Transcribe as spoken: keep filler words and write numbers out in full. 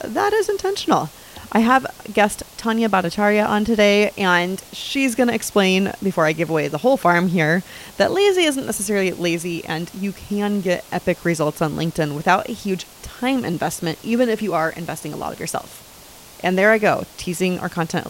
that is intentional. I have guest Tanya Bhattacharya on today, and she's going to explain, before I give away the whole farm here, that lazy isn't necessarily lazy, and you can get epic results on LinkedIn without a huge time investment, even if you are investing a lot of yourself. And there I go, teasing our content